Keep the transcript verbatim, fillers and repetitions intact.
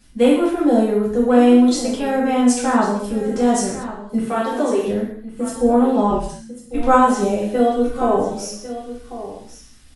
They were familiar with the way in which the caravans traveled through the desert. In front of the leader is borne aloft a brazier filled with coals.